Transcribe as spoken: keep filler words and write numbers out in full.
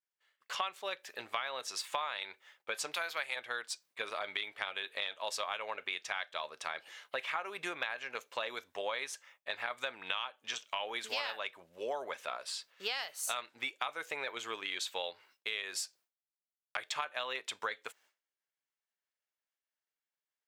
Conflict and violence is fine, but sometimes my hand hurts because I'm being pounded, and also I don't want to be attacked all the time. Like, how do we do imaginative play with boys and have them not just always yeah. want to, like, war with us? Yes. Um, the other thing that was really useful is I taught Elliot to break the